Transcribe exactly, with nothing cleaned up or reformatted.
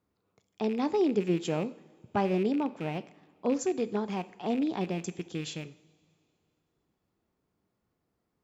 Another individual, by the name of Greg, also did not have any identification.